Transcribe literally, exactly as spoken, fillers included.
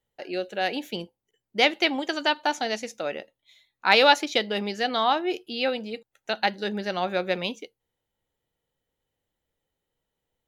e outra... Enfim, deve ter muitas adaptações dessa história. Aí eu assisti a de dois mil e dezenove e eu indico a de dois mil e dezenove, obviamente.